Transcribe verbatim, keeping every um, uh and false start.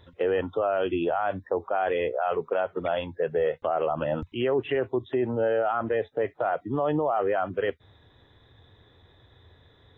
eventuali ani călcare a lucrat înainte de Parlament. Eu cel puțin am respectat. Noi nu aveam drept